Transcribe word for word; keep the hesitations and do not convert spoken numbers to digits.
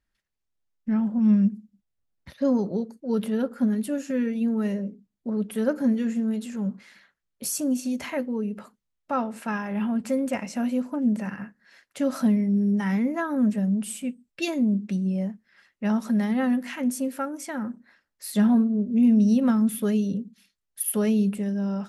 然后，所以我我我觉得可能就是因为，我觉得可能就是因为这种信息太过于爆爆发，然后真假消息混杂，就很难让人去辨别，然后很难让人看清方向，然后越迷茫，所以所以觉得